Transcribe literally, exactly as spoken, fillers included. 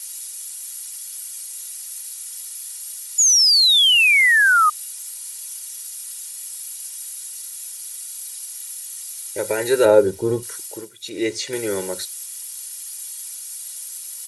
Ya bence de abi grup grup içi iletişimin iyi olmak